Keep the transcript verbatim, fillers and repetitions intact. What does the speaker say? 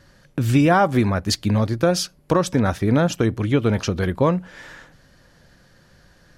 διάβημα της κοινότητας προς την Αθήνα, στο Υπουργείο των Εξωτερικών,